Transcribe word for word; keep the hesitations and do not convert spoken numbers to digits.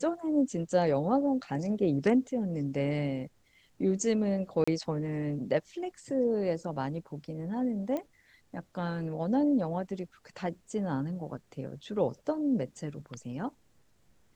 예전에는 진짜 영화관 가는 게 이벤트였는데 요즘은 거의 저는 넷플릭스에서 많이 보기는 하는데 약간 원하는 영화들이 그렇게 닿지는 않은 것 같아요. 주로 어떤 매체로 보세요?